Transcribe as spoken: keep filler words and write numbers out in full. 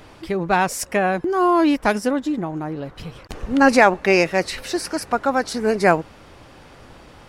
kiełbaskę, no i tak z rodziną najlepiej. Na działkę jechać, wszystko spakować się na działkę.